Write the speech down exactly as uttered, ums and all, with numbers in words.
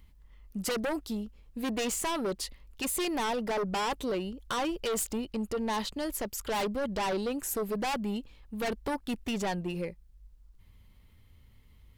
ਜਦੋਂਕਿ ਵਿਦੇਸਾਂ ਵਿੱਚ ਕਿਸੇ ਨਾਲ ਗੱਲਬਾਤ ਲਈ I S D international subscriber dialling ਸੁਵਿਧਾ ਦੀ ਵਰਤੋਂ ਕੀਤੀ ਜਾਂਦੀ ਹੈ।